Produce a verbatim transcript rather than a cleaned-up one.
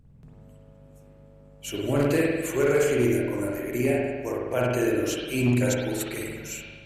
Su muerte fue recibida con alegría por parte de los incas cuzqueños.